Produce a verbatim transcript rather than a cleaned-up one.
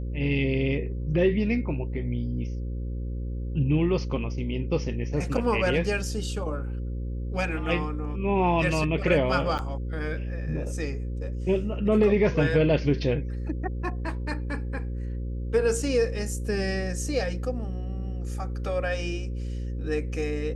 Eh, de ahí vienen como que mis nulos conocimientos en Es esas como ver materias. Jersey Shore. Bueno, Ay, no, no. no, no, Jersey no Shore es más creo. bajo. Eh, eh, No, sí. no, no- no Es le digas como tan feo a ver. las luchas. Pero sí, este, sí, hay como un factor ahí de que